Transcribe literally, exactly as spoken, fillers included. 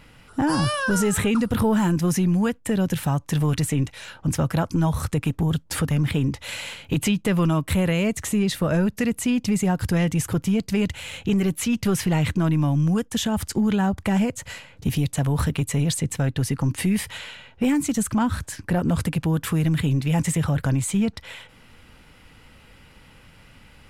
Ah, wo sie ein Kind bekommen haben, wo sie Mutter oder Vater geworden sind. Und zwar gerade nach der Geburt von dem Kind. In Zeiten, wo noch keine Rede war von Elternzeit, wie sie aktuell diskutiert wird. In einer Zeit, wo es vielleicht noch nicht mal Mutterschaftsurlaub gegeben hat. Die vierzehn Wochen gibt es erst seit zweitausendfünf. Wie haben Sie das gemacht, gerade nach der Geburt von Ihrem Kind? Wie haben Sie sich organisiert?